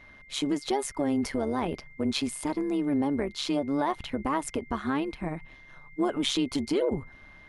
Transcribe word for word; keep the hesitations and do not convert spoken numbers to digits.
She was just going to alight when she suddenly remembered she had left her basket behind her. What was she to do?